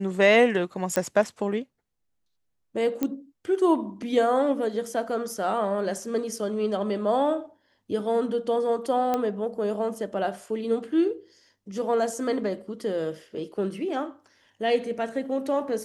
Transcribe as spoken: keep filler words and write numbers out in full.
nouvelles? euh, Comment ça se passe pour lui? Ben écoute, plutôt bien, on va dire ça comme ça, hein. La semaine, il s'ennuie énormément. Il rentre de temps en temps, mais bon, quand il rentre, c'est pas la folie non plus. Durant la semaine, ben écoute, euh, il conduit, hein. Là, il était pas très content parce